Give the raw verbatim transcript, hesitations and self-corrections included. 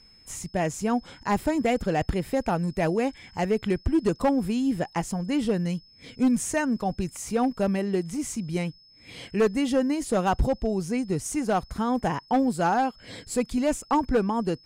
participation afin d'être la préfète en Outaouais avec le plus de convives à son déjeuner. Une saine compétition, comme elle le dit si bien. Le déjeuner sera proposé de six heures trente à onze heures, ce qui laisse amplement de